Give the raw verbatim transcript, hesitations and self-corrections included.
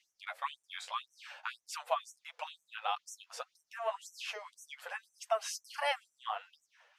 från Ryssland. Som fanns i planerna. Så det var något sjukt, för det är nästan skrämmande.